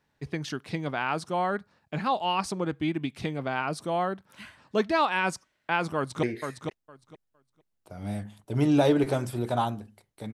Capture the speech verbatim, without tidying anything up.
He thinks you're king of Asgard. And how awesome would it be to be king of Asgard? Like now As Asgard's gone. تمام. ده مين اللعيب اللي كان في اللي كان عندك؟ كان